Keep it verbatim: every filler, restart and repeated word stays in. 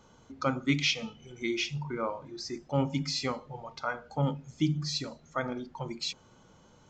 Conviction in Haitian Creole, you say conviction one more time. Conviction. Finally, conviction.